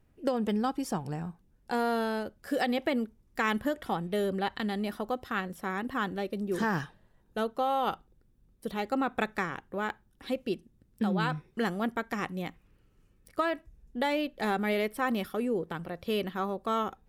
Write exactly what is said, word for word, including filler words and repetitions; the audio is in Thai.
โดนเป็นรอบที่สองแล้วเอ่อคืออันนี้เป็นการเพิกถอนเดิมและอันนั้นเนี่ยเขาก็ผ่านศาลผ่านอะไรกันอยู่แล้วก็สุดท้ายก็มาประกาศว่าให้ปิดแต่ว่าหลังวันประกาศเนี่ยก็ได้มาริเลซ่าเนี่ยเขาอยู่ต่างประเทศนะคะเขาก็